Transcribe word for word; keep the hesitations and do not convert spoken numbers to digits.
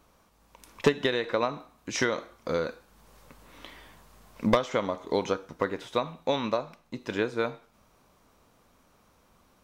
Tek geriye kalan şu e, baş parmak olacak bu paket tutan. Onu da ittireceğiz ve